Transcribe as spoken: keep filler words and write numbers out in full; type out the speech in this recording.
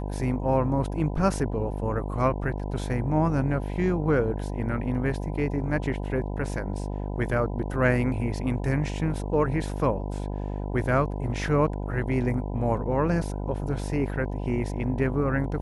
seem almost impossible for a culprit to say more than a few words in an investigating magistrate presence without betraying his intentions or his thoughts, without, in short, revealing more or less of the secret he is endeavoring to